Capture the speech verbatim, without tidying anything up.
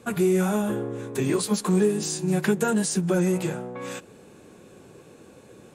Magija, tai jausmas, kuris niekada nesibaigia.